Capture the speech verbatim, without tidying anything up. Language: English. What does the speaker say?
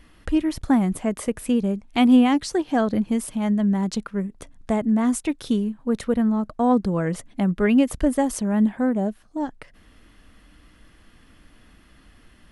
Peter's plans had succeeded, and he actually held in his hand the magic root, that master key which would unlock all doors and bring its possessor unheard of luck.